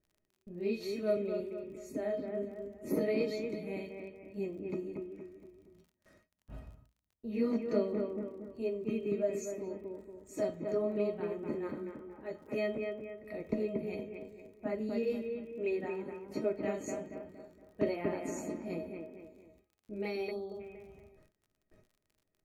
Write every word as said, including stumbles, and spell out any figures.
विश्व में सर्वश्रेष्ठ है हिंदी। यूँ तो हिंदी दिवस को शब्दों में बांधना अत्यंत कठिन है, पर ये मेरा छोटा सा प्रयास है। मैं